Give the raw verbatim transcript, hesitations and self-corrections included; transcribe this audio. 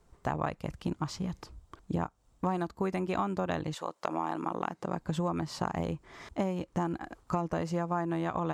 tämä vaikeatkin asiat. Ja vainot kuitenkin on todellisuutta maailmalla, että vaikka Suomessa ei, ei tämän kaltaisia vainoja ole